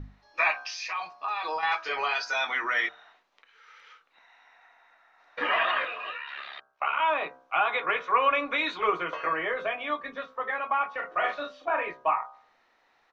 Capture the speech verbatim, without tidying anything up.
That chump, I laughed him last time we raided. Fine. I'll get rich ruining these losers' careers, and you can just forget about your precious sweaty spot.